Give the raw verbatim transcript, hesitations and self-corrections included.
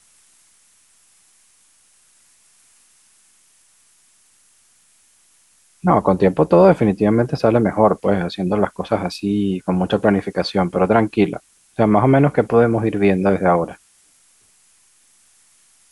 No, con tiempo todo definitivamente sale mejor, pues haciendo las cosas así, con mucha planificación, pero tranquila. O sea, más o menos que podemos ir viendo desde ahora.